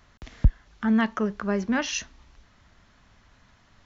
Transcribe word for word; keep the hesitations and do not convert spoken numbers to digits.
а на клык возьмешь